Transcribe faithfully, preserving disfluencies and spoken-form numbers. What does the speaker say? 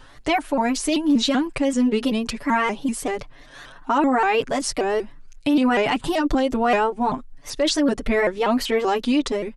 Therefore, seeing his young cousin beginning to cry, he said, "All right, let's go. Anyway, I can't play the way I want, especially with a pair of youngsters like you two.